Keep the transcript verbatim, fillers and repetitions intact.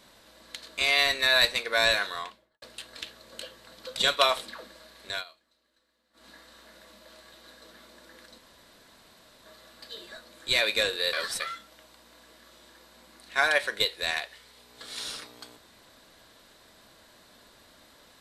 And now that I think about it, I'm wrong. Jump off. No. Yeah, we go to the ocean. How did I forget that?